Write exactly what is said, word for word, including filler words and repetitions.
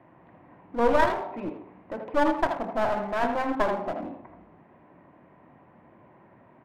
Loyang Street, The Keong Saik Hotel and Nanyang Polytechnic.